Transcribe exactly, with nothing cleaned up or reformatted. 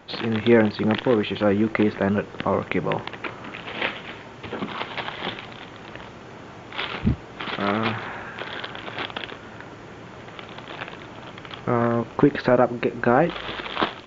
in here in Singapore, which is a U K standard power cable. Uh, uh, quick setup guide.